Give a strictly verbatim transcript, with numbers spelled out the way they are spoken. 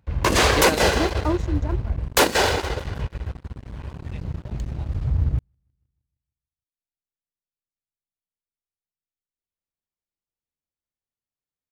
Yeah. With Ocean Jumper.